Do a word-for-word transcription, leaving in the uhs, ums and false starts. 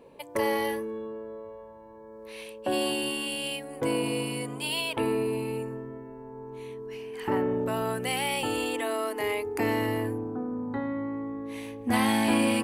약간 힘든 일은 왜 한 번에 일어날까? 나에게